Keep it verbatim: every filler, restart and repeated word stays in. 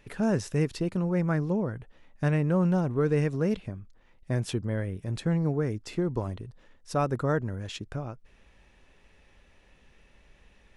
Because they have taken away my Lord, and I know not where they have laid him, answered Mary, and turning away, tear-blinded, saw the gardener as she thought.